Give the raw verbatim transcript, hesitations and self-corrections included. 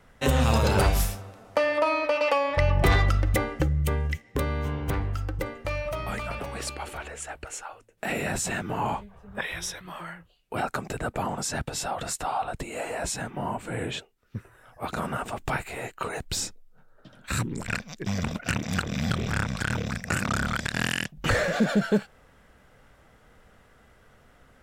Episode. A S M R. A S M R. Welcome to the bonus episode of Stall at the A S M R version. We're gonna have a packet of grips.